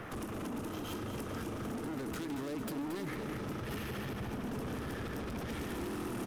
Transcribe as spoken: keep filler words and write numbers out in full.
Another pretty lake in there.